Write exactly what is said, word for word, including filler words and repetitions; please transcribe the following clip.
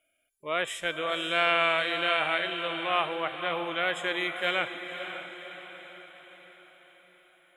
وأشهد أن لا إله إلا الله وحده لا شريك له